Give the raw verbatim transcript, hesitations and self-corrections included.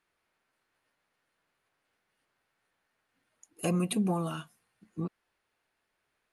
É muito bom lá.